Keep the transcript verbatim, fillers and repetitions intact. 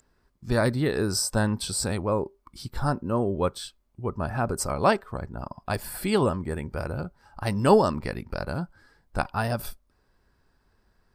The idea is then to say, well, he can't know what, what my habits are like right now. I feel I'm getting better. I know I'm getting better. That I have